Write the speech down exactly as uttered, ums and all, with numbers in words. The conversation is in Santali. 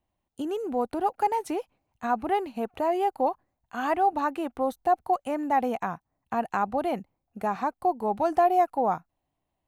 ᱤᱧᱤᱧ ᱵᱚᱛᱚᱨᱚᱜ ᱠᱟᱱᱟ ᱡᱮ ᱟᱵᱚᱨᱮᱱ ᱦᱮᱯᱨᱟᱣᱤᱭᱟᱹ ᱠᱚ ᱟᱨᱦᱚᱸ ᱵᱷᱟᱜᱮ ᱯᱨᱚᱥᱛᱟᱵᱽ ᱠᱚ ᱮᱢ ᱫᱟᱲᱮᱭᱟᱜᱼᱟ ᱟᱨ ᱟᱵᱚᱨᱮᱱ ᱜᱟᱦᱟᱠ ᱠᱚ ᱜᱚᱵᱚᱞ ᱫᱟᱲᱮ ᱟᱠᱚᱣᱟ ᱾